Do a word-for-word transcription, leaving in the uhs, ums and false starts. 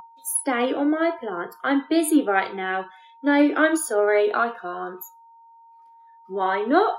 Stay on my plant. I'm busy right now. No, I'm sorry, I can't. Why not?